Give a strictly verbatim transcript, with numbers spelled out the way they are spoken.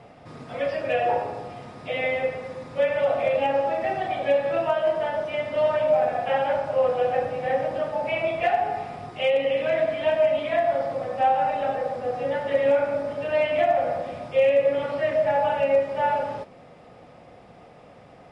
Muchas gracias. Eh, bueno, eh, las cuencas a nivel global están siendo impactadas por las actividades antropogénicas. El río de la Avenida, nos comentaban en la presentación anterior un poquito de ella, bueno, eh, no se escapa de esta